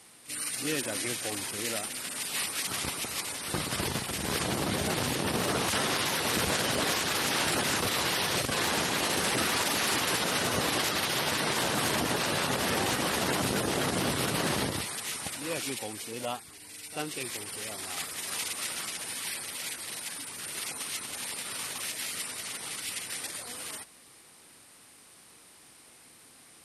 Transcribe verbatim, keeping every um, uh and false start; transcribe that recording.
呢個就叫暴水啦。呢個叫暴水啦，真正暴水係嘛？